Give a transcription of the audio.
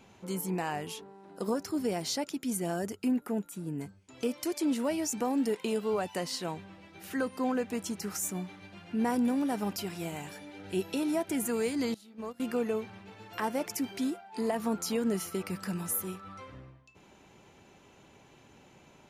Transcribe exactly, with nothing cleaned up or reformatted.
Des images. Retrouvez à chaque épisode une comptine et toute une joyeuse bande de héros attachants. Flocon le petit ourson, Manon l'aventurière et Elliot et Zoé les jumeaux rigolos. Avec Toupie, l'aventure ne fait que commencer.